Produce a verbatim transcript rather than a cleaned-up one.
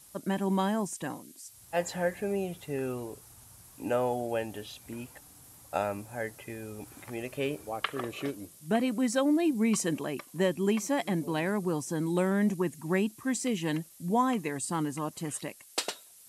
developmental milestones. It's hard for me to know when to speak, um, hard to communicate. Watch where you're shooting. But it was only recently that Lisa and Blair Wilson learned with great precision why their son is autistic.